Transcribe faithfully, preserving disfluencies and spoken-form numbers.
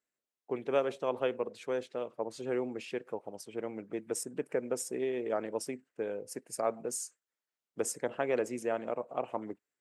كنت بقى باشتغل hybrid شوية، اشتغل خمستاشر يوم من الشركة وخمستاشر يوم من البيت، بس البيت كان بس إيه يعني بسيط، آه، ست ساعات بس. بس كان حاجة لذيذة يعني، أر- أرحم